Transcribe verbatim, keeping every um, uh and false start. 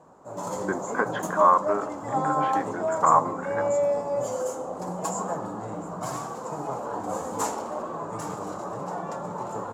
mit Patchkabel in verschiedenen Farben verwenden.